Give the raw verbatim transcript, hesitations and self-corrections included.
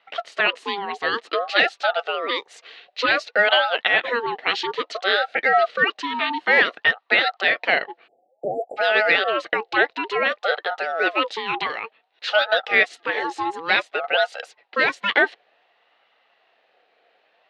could start seeing results in just twenty-four weeks. Just order your at-home impression kit today for only fourteen ninety-five at bat dot com. Our items are doctor-directed and delivered to your door. Try to cost thousands less than braces. Plus the F